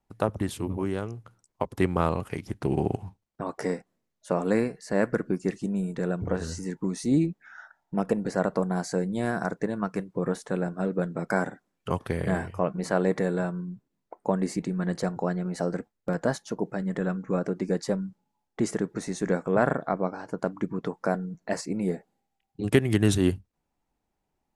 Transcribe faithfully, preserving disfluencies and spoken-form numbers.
tetap di suhu yang optimal kayak gitu. Oke, soalnya saya berpikir gini, dalam proses Nah, distribusi, makin besar tonasenya artinya makin boros dalam hal bahan bakar. oke. Nah, kalau misalnya dalam kondisi di mana jangkauannya misal terbatas, cukup hanya dalam dua atau tiga jam distribusi sudah kelar, apakah tetap dibutuhkan es ini ya? Mungkin gini sih,